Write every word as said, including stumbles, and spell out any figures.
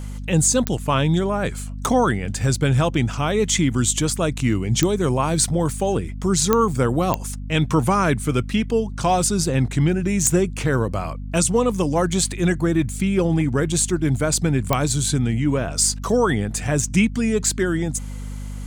and simplifying your life. Corient has been helping high achievers just like you enjoy their lives more fully, preserve their wealth, and provide for the people, causes, and communities they care about. As one of the largest integrated fee-only registered investment advisors in the U S, Corient has deeply experienced